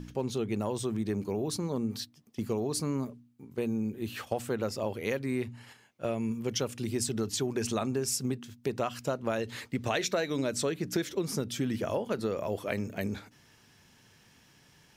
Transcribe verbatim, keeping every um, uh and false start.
Sponsor genauso wie dem Großen. Und die Großen, wenn ich hoffe, dass auch er die ähm, wirtschaftliche Situation des Landes mit bedacht hat, weil die Preissteigerung als solche trifft uns natürlich auch. Also auch ein, ein